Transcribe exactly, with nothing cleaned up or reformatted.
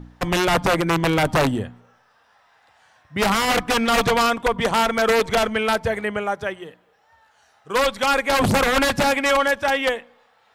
मिलना चाहिए कि नहीं मिलना चाहिए? बिहार के नौजवान को बिहार में रोजगार मिलना चाहिए कि नहीं मिलना चाहिए? रोजगार के अवसर होने चाहिए कि नहीं होने चाहिए?